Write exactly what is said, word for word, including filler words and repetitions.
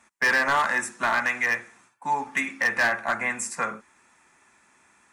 Verena is planning a coup d'etat against her.